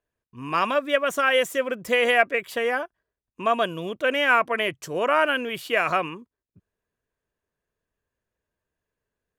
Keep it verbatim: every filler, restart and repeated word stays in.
मम व्यवसायस्य वृद्धेः अपेक्षया मम नूतने आपणे चोरान् अन्विष्य अहं